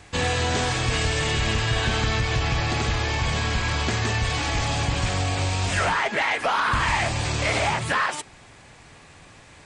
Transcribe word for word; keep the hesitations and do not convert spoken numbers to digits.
Right before it's a